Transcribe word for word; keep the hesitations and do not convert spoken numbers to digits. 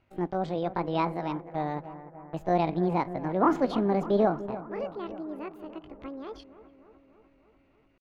Мы тоже ее подвязываем к истории организации. Но в любом случае мы разберемся. Может ли организация как-то понять,